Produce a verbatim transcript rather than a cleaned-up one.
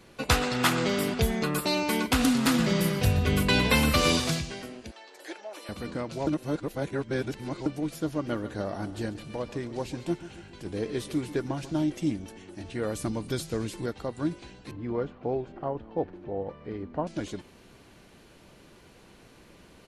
Welcome here, this is Voice of America. I'm James Barty in Washington. Today is Tuesday, March nineteenth, and here are some of the stories we are covering. The U S holds out hope for a partnership